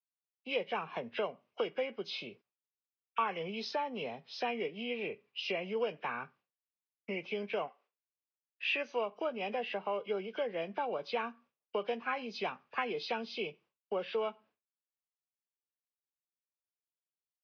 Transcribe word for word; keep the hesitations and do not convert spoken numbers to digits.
业障很重，会背不起。二零一三年三月一日悬疑问答。女听众：师父，过年的时候有一个人到我家，我跟他一讲，他也相信。我说